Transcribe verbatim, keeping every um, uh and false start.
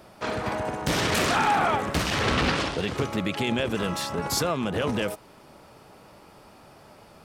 But it quickly became evident that some had held their